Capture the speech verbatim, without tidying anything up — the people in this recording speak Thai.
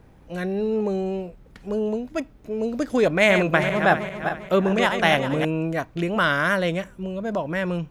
งั้นมึงมึงมึงไปมึงไปคุยกับแม่มึงไปว่าแบบแบบเออมึงไม่อยากแต่งมึงอยากเลี้ยงหมาอะไรเงี้ยมึงก็ไปบอกแม่มึง